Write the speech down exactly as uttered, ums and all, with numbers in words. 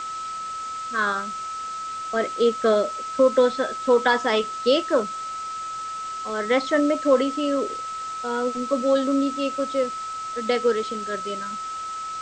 हाँ, और एक छोटो सा छोटा सा एक केक। और रेस्टोरेंट में थोड़ी सी अ, उनको बोल दूंगी कि कुछ डेकोरेशन कर देना।